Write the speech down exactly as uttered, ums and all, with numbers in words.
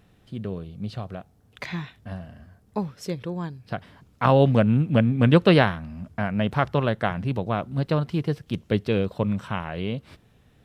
ที่โดยไม่ชอบแล้วค่ะอ่าโอ้เสี่ยงทุกวันใช่เอาเหมือนเหมือนเหมือนยกตัวอย่างอ่าในภาคต้นรายการที่บอกว่าเมื่อเจ้าหน้าที่เทศกิจไปเจอคนขาย